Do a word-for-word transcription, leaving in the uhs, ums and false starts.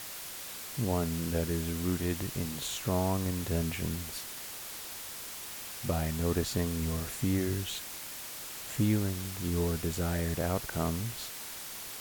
one that is rooted in strong intentions. By noticing your fears, feeling your desired outcomes,